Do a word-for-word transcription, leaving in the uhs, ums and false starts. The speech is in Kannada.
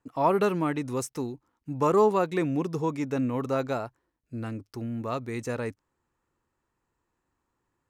ಆರ್ಡರ್ ಮಾಡಿದ್ ವಸ್ತು ಬರೋವಾಗ್ಲೇ ಮುರ್ದ್ ಹೋಗಿದ್ದನ್ ನೋಡ್ದಾಗ ನಂಗ್ ತುಂಬಾ ಬೇಜಾರಾಯ್ತು.